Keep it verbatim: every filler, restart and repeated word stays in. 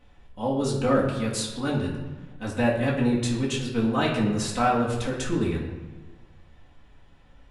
All was dark yet splendid, as that ebony to which has been likened the style of Tertullian.